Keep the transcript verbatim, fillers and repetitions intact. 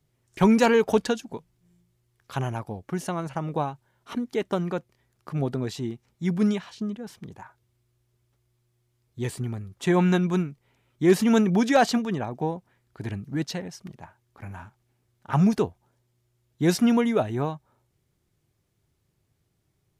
병자를 고쳐주고 가난하고 불쌍한 사람과 함께 했던 것, 그 모든 것이 이분이 하신 일이었습니다. 예수님은 죄 없는 분, 예수님은 무죄하신 분이라고 그들은 외쳐야 했습니다. 그러나 아무도 예수님을 위하여